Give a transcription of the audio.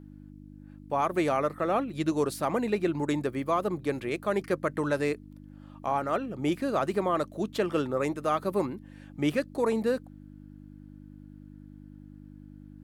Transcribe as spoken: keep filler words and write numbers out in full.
பார்வையாளர்களால் இது ஒரு சமநிலையில் முடிந்த விவாதம் என்றே கணிக்கப்பட்டுள்ளது. ஆனால் மிக அதிகமான கூச்சல்கள் நிறைந்ததாகவும் மிக குறைந்த